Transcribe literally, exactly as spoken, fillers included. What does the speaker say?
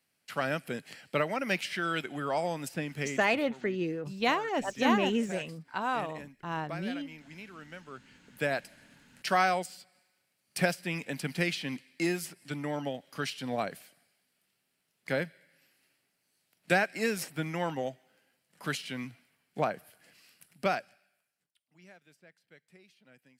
triumphant, but I want to make sure that we're all on the same page. Excited for you. Yes. That's yes. amazing. Oh, and, and uh, by me? that I mean we need to remember that trials, testing, and temptation is the normal Christian life. Okay? That is the normal Christian life. But we have this expectation, I think,